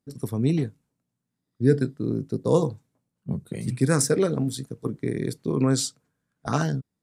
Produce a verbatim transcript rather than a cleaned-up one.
de tu familia, olvídate de, de, de todo. Okay. Si quieres hacerla la música, porque esto no es, ah,